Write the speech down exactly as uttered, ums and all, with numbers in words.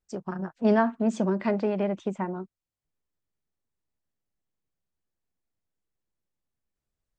喜欢的。你呢？你喜欢看这一类的题材吗？